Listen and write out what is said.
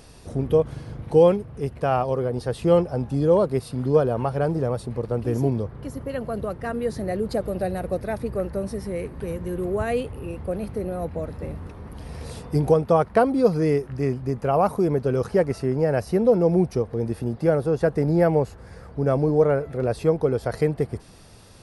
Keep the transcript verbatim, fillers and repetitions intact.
junto con esta organización antidroga que es sin duda la más grande y la más importante del mundo. ¿Qué se espera en cuanto a cambios en la lucha contra el narcotráfico entonces eh, de Uruguay eh, con este nuevo porte? En cuanto a cambios de, de, de trabajo y de metodología que se venían haciendo, no mucho, porque en definitiva nosotros ya teníamos una muy buena relación con los agentes que